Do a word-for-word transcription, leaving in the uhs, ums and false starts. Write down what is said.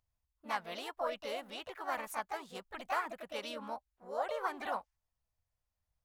நான் வெளியே போயிட்டு வீட்டுக்கு வர சத்தம் எப்படித்தான் அதுக்கு தெரியுமோ, ஓடி வந்துரும்.